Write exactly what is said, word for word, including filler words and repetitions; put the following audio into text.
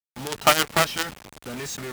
low tire pressure that needs to be